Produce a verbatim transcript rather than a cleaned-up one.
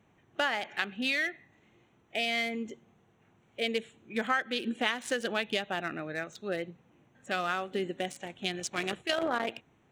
But I'm here, and and if your heart beating fast doesn't wake you up, I don't know what else would. So I'll do the best I can this morning. I feel like